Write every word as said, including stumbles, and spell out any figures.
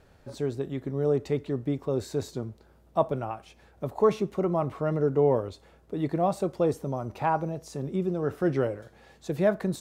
Sensors that you can really take your B-Close system up a notch. Of course, you put them on perimeter doors, but you can also place them on cabinets and even the refrigerator. So if you have concerns